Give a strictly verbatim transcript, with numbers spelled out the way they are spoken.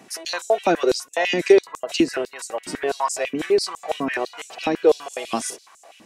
今回もですね、ケイコブの小さなニュースの詰め合わせ、ミニニュースのコーナーをやっていきたいと思います。